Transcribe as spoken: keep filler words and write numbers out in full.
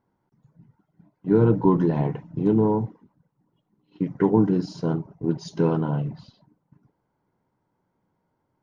You're a good lad, you know, he told his son with stern eyes.